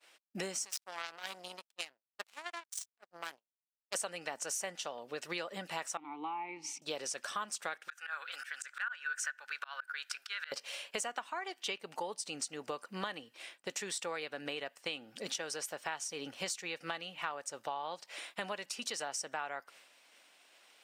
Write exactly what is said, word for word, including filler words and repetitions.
This is Forum. I'm Nina Kim. The paradox of money is something that's essential with real impacts on our lives, yet is a construct with no intrinsic value except what we've all agreed to give it, is at the heart of Jacob Goldstein's new book, Money, the true story of a made-up thing. It shows us the fascinating history of money, how it's evolved, and what it teaches us about our